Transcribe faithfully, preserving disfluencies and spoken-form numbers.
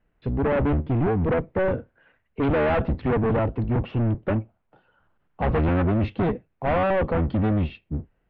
İşte Burak'a denk geliyor. Burak da eli ayağı titriyor böyle artık yoksunluktan. Atacan'a demiş ki aa kanki demiş